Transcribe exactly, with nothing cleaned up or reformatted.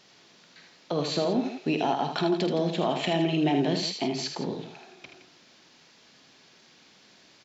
Also, we are accountable to our family members and school.